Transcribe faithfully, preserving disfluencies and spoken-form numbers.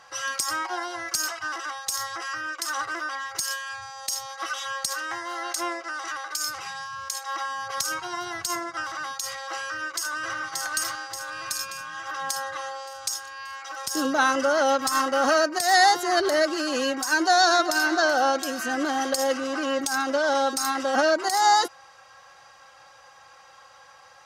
बांधो बांधो देश लगी बांधो बांधो दिस में लगी बांधो बांधो देश